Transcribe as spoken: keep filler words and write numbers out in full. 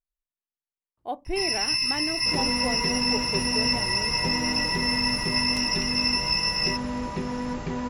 Opira mano kuom konyo wuok kod